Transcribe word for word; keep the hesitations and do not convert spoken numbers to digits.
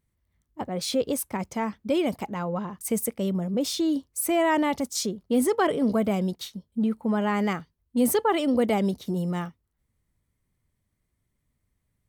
A ƙarshe iska ta daina kaɗawa sai suka yi murmushi sai rana ta ce, yanzu bari in gwada miki, ni kuma rana, yanzu bari in gwada miki nima.